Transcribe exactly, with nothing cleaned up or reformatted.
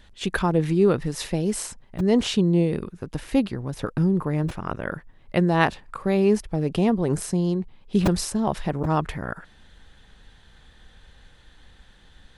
She caught a view of his face, and then she knew that the figure was her own grandfather, and that, crazed by the gambling scene, he himself had robbed her.